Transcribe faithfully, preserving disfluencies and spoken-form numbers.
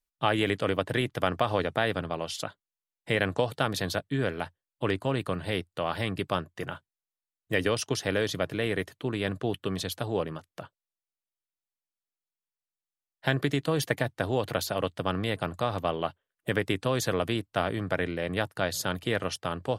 Aijelit olivat riittävän pahoja päivänvalossa. Heidän kohtaamisensa yöllä oli kolikon heittoa henkipanttina, ja joskus he löysivät leirit tulien puuttumisesta huolimatta. Hän piti toista kättä huotrassa odottavan miekan kahvalla ja veti toisella viittaa ympärilleen jatkaessaan kierrostaan